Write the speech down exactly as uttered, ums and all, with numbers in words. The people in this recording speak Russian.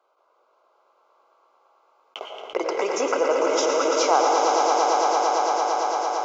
Предупреди, когда будешь включаться.